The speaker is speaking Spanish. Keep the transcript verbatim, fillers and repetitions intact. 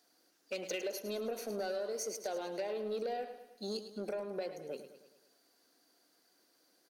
Entre los miembros fundadores estaban Gary Miller y Ron Bentley.